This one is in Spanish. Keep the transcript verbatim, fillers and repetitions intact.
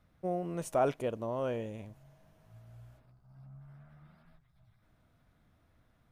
un stalker, ¿no? De...